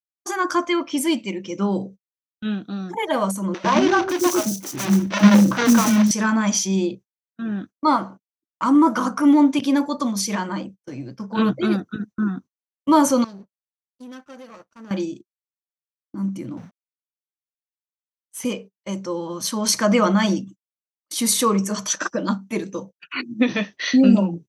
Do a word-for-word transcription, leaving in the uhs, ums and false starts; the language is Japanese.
せな家庭を築いてるけど、うんうん。彼らはその大学とかいう空間も知らないし、うん。まあ、あんま学問的なことも知らないというところで、うんうんうんうん。まあその、田舎ではかなり、なんていうの、せえっと、少子化ではない出生率は高くなってるといううのをん。